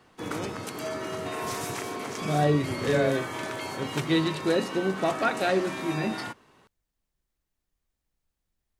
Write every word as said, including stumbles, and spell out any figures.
Mas é, é porque a gente conhece como papagaio aqui, né?